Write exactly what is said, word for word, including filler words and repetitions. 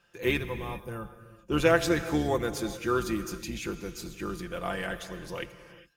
Eight of them out there. There's actually a cool one that says Jersey. It's a t-shirt that says Jersey that I actually was like,